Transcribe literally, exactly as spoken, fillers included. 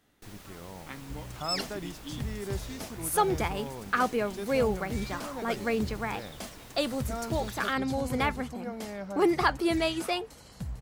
Someday, I'll be a real ranger, like Ranger Ray, able to talk to animals and everything. Wouldn't that be amazing?